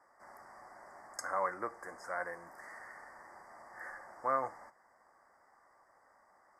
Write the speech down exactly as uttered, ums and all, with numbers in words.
how it looked inside, and well,